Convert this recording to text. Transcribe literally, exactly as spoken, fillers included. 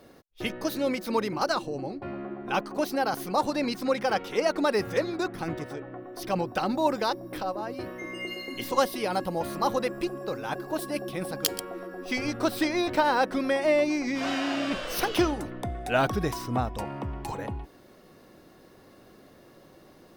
引っ越しの見積もりまだ訪問？楽越ならスマホで見積もりから契約まで全部完結。しかも段ボールがかわいい。忙しいあなたもスマホでピッと楽越で検索。引っ越し革命サンキュー。楽でスマート、これ